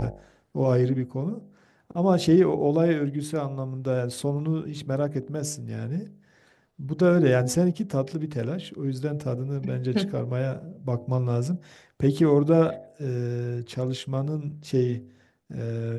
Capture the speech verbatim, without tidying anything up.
O ayrı bir konu. Ama şeyi o- olay örgüsü anlamında yani sonunu hiç merak etmezsin yani. Bu da öyle yani seninki tatlı bir telaş. O yüzden tadını bence çıkarmaya bakman lazım. Peki orada e, çalışmanın şeyi e,